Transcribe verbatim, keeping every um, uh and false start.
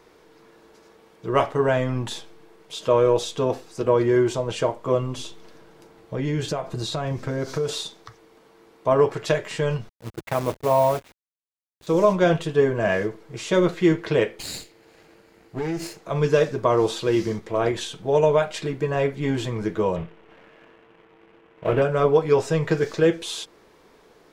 the wraparound style stuff that I use on the shotguns. I use that for the same purpose, barrel protection and for camouflage. So what I'm going to do now is show a few clips with and without the barrel sleeve in place while I've actually been out using the gun. I don't know what you'll think of the clips.